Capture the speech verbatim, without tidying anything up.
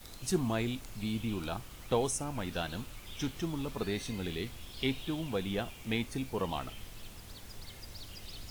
അഞ്ച് മൈൽ വീതിയുള്ള ടോസ മൈതാനം ചുറ്റുമുള്ള പ്രദേശങ്ങളിലെ ഏറ്റവും വലിയ മേച്ചിൽപ്പുറമാണ്.